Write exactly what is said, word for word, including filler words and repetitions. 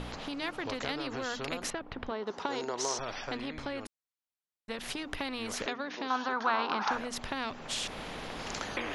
He never did any work except to play the pipes, and he played the few pennies ever found their way into his pouch.